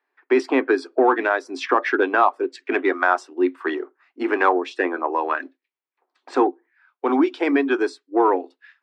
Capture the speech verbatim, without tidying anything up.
Basecamp is organized and structured enough that it's going to be a massive leap for you, even though we're staying on the low end. So when we came into this world,